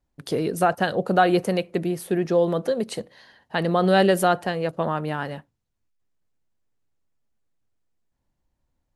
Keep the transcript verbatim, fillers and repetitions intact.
Ki zaten o kadar yetenekli bir sürücü olmadığım için hani manuelle zaten yapamam yani.